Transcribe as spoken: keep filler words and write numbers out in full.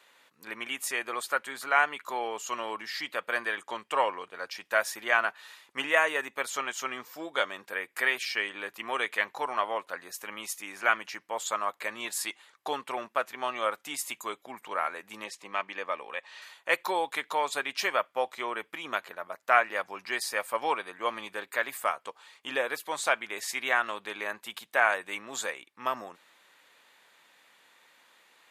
Le milizie dello Stato islamico sono riuscite a prendere il controllo della città siriana. Migliaia di persone sono in fuga, mentre cresce il timore che ancora una volta gli estremisti islamici possano accanirsi contro un patrimonio artistico e culturale di inestimabile valore. Ecco che cosa diceva poche ore prima che la battaglia volgesse a favore degli uomini del califfato il responsabile siriano delle antichità e dei musei, Mamun.